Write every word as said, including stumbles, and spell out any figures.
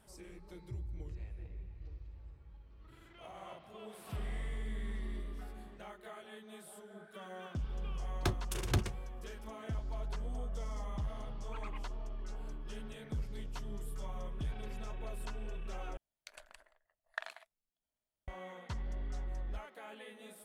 Все это, друг мой. Опустись на колени, сука. Где твоя подруга? Ночь. Мне не нужны чувства, мне нужна посуда. На колени,